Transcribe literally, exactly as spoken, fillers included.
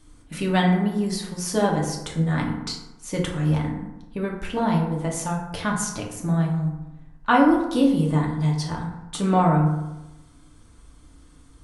If you render me useful service tonight, citoyenne, he replied with a sarcastic smile, I will give you that letter tomorrow.